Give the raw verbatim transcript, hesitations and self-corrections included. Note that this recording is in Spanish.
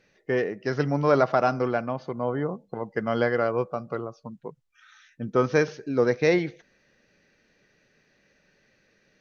que, que es el mundo de la farándula, ¿no? Su novio, como que no le agradó tanto el asunto. Entonces lo dejé y